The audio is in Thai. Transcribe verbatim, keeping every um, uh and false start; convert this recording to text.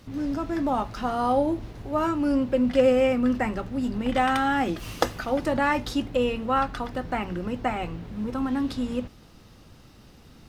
มึงก็ไปบอกเขาว่ามึงเป็นเกย์มึงแต่งกับผู้หญิงไม่ได้เขาจะได้คิดเองว่าเขาจะแต่งหรือไม่แต่งมึงไม่ต้องมานั่งคิด